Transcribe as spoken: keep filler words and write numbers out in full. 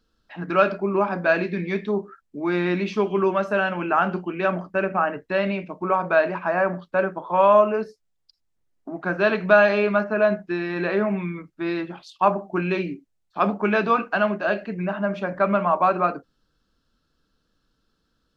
احنا دلوقتي كل واحد بقى ليه دنيته وليه شغله مثلا، واللي عنده كلية مختلفة عن التاني، فكل واحد بقى ليه حياة مختلفة خالص. وكذلك بقى ايه مثلا تلاقيهم في اصحاب الكليه. اصحاب الكليه دول انا متاكد ان احنا مش هنكمل مع بعض بعد